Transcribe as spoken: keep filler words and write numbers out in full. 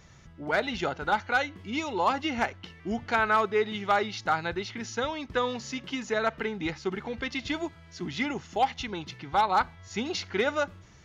o L J Darkrai e o Lord Hack. O canal deles vai estar na descrição, então se quiser aprender sobre competitivo, sugiro fortemente que vá lá, se inscreva